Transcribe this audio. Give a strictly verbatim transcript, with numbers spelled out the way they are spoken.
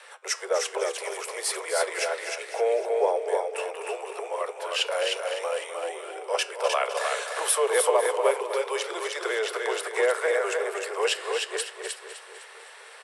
nos cuidados paliativos domiciliários e com o aumento do número de mortes em meio hospitalar. Professor, é falar do ano de dois mil e vinte e três, depois da guerra, em dois mil e vinte e dois, este